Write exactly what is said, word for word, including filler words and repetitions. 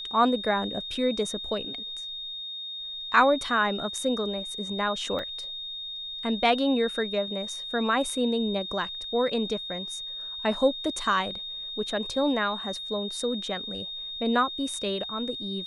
on the ground of pure disappointment. Our time of singleness is now short, and begging your forgiveness for my seeming neglect or indifference, I hope the tide, which until now has flown so gently, may not be stayed on the eve